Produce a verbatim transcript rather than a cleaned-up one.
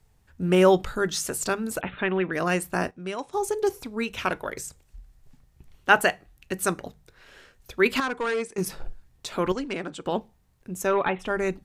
mail purge systems, I finally realized that mail falls into three categories. That's it. It's simple. Three categories is totally manageable. And so I started